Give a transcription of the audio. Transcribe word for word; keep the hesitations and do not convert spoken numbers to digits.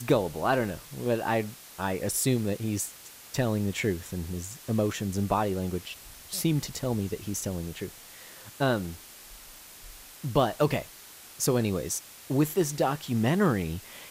gullible. I don't know, but I I assume that he's telling the truth, and his emotions and body language seem to tell me that he's telling the truth. Um, but okay, so anyways, with this documentary,